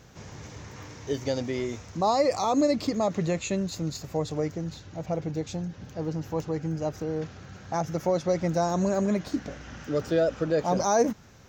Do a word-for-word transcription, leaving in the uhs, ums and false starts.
is going to be... My, I'm going to keep my prediction since The Force Awakens. I've had a prediction ever since Force Awakens. After after The Force Awakens, I'm, I'm going to keep it. What's that prediction? I'm, I've,